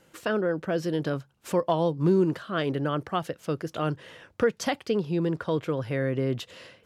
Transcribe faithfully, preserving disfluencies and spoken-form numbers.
founder and president of For All Moonkind, a nonprofit focused on protecting human cultural heritage.